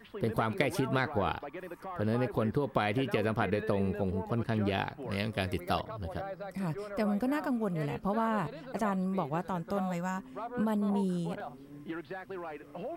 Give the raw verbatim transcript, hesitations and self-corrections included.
เป็นความใกล้ชิดมากกว่าเพราะฉะนั้นในคนทั่วไปที่จะสัมผัสโดยตรงคงค่อนข้างยากในการติดต่อนะครับค่ะแต่มันก็น่ากังวลอยู่แหละเพราะว่าอาจารย์บอกว่าตอนต้นไว้ว่ามันมี